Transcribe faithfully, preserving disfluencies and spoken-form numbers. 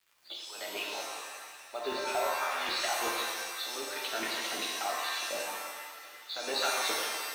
would enable. Whether the power finally established, so Luke returns attention out together. So in this episode,